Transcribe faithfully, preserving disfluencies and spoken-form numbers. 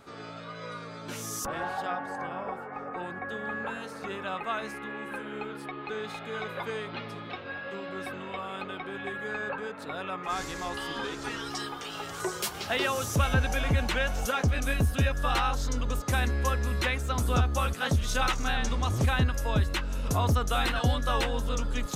Ich hab's drauf und du nicht, jeder weiß, du fühlst dich gefickt. Du bist nur eine billige Bitch, Ella mag ihm aus dem Weg. Hey yo, ich fall eine billigen Bitch, sag, wen willst du hier verarschen? Du bist kein Vollblut-Gangster und so erfolgreich wie Sharkman. Du machst keine Feucht, außer deiner Unterhose, du kriegst